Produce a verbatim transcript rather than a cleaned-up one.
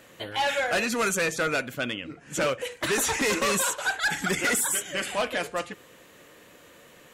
Ever. I just want to say I started out defending him. So this is this this, this podcast brought to you.